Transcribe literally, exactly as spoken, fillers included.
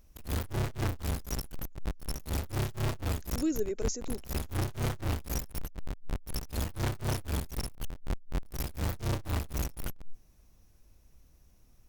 Вызови проститутку.